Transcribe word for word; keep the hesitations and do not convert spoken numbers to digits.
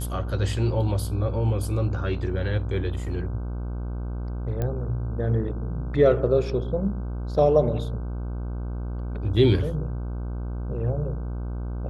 arkadaşının olmasından olmasından daha iyidir. Ben hep böyle düşünürüm. Yani, yani bir arkadaş olsun, sağlam olsun. Değil mi? Değil mi? Yani